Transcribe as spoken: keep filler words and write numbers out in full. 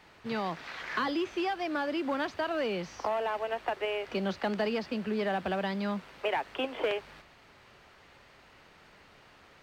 Alicia de Madrid, buenas tardes. Hola, buenas tardes. ¿Qué nos cantarías que incluyera la palabra año? Mira, quince.